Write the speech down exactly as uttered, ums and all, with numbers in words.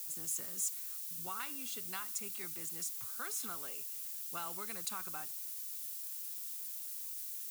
businesses, why you should not take your business personally. Well, we're going to talk about